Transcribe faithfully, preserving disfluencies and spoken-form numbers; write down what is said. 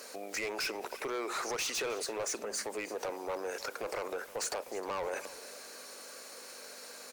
większym, których właścicielem są Lasy Państwowe i my tam mamy tak naprawdę ostatnie małe